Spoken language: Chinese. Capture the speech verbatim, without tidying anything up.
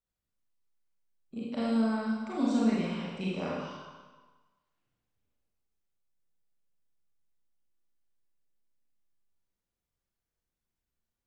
一呃，不能算在沿海地带吧？